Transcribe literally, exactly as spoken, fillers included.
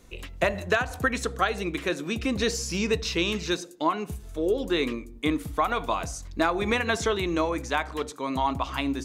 And that's pretty surprising because we can just see the change just unfolding in front of us. Now, we may not necessarily know exactly what's going on behind the